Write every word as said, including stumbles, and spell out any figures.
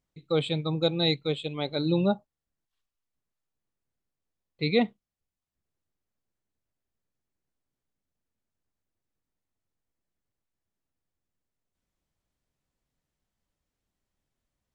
एक क्वेश्चन तुम करना, एक क्वेश्चन मैं कर लूंगा। ठीक है।